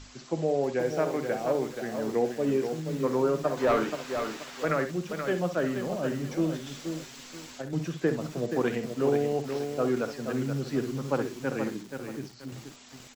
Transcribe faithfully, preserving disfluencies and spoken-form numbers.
es como ya desarrollado en Europa y eso no lo veo tan viable. Bueno, hay muchos bueno, temas ahí, ¿no? Hay muchos, hay muchos temas, como por ejemplo la violación de niños y eso me parece terrible.